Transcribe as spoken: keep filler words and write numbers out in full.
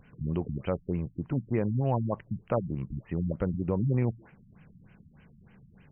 Conduc această instituție, nu am acceptat din presiune pentru domeniu